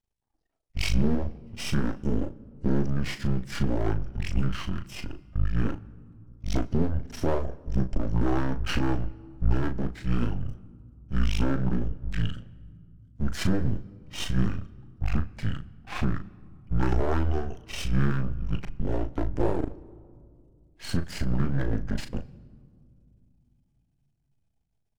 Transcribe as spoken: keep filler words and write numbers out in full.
Все с его полностью чувань знищується. Є. Закон два виправляє чем небо т'єн і землю ті. У цьому сіль житті ши. Негайна сіль відплата бау. Суть сумлінного доступу.